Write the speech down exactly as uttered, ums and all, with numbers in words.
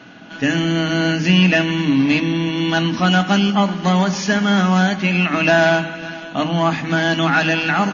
تنزيلا ممن خلق الأرض والسماوات العلى الرحمن على العرش